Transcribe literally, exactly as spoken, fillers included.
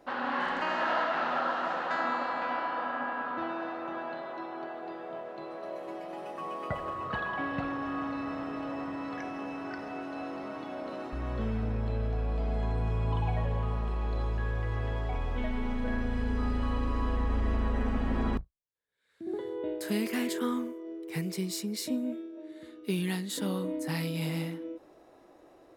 推开窗，看见星星依然守在夜